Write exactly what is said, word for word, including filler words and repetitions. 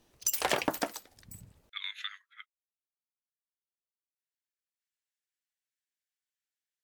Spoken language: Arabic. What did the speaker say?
اه فاهم.